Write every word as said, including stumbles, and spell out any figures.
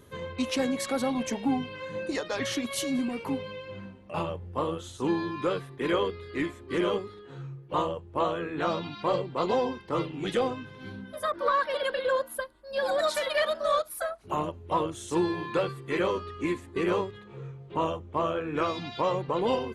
И чайник сказал утюгу: я дальше идти не могу. А посуда вперед и вперед, по полям, по болотам идем. Заплакали блюдца, не лучше ли вернуться? А посуда вперед и вперед, по полям, по болотам.